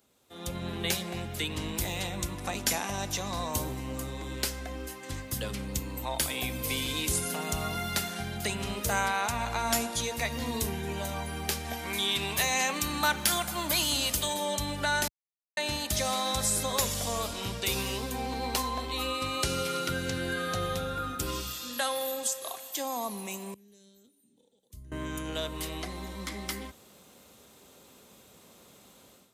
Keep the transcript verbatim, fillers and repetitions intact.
Nên tình em phải trả cho người, đừng hỏi vì sao tình ta ai chia cánh lòng. Nhìn em mắt ướt mi tuôn đang cho số phận tình yêu, đau xót cho mình lỡ một lần.